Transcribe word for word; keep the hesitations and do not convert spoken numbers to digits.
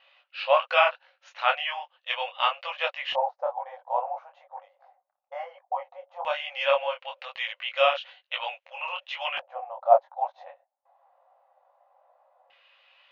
সরকার, স্থানীয় এবং আন্তর্জাতিক সংস্থাগুলির কর্মসূচিগুলি এই ঐতিহ্যবাহী নিরাময় পদ্ধতির বিকাশ এবং পুনরুজ্জীবনের জন্য কাজ করছে।